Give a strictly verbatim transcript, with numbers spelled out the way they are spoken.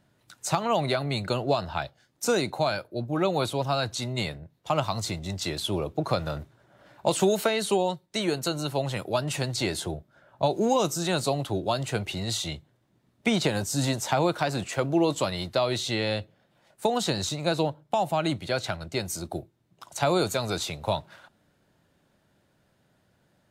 长荣、阳明跟万海这一块，我不认为说它在今年它的行情已经结束了，不可能哦，除非说地缘政治风险完全解除哦，乌俄之间的冲突完全平息，避险的资金才会开始全部都转移到一些风险性应该说爆发力比较强的电子股，才会有这样子的情况。